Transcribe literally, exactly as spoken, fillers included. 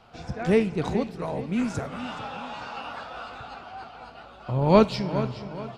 قید خود را میزند. آقا جون